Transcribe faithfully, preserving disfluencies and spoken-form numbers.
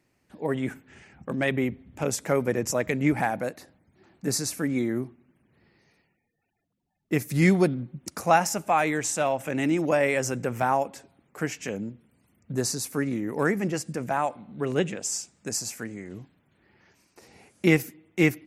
Or you, or maybe post-COVID, it's like a new habit. This is for you. If you would classify yourself in any way as a devout Christian, this is for you. Or even just devout religious, this is for you. If if